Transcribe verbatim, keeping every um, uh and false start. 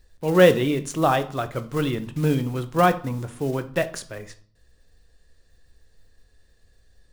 Already its light, like a brilliant moon, was brightening the forward deck space.